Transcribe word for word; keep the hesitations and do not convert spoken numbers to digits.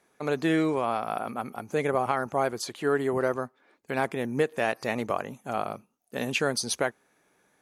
I'm going to do, uh, I'm, I'm thinking about hiring private security or whatever. They're not going to admit that to anybody. Uh, an insurance inspector